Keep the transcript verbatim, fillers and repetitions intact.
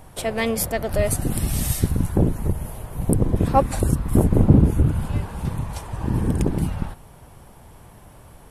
Siadanie niestety to jest hop.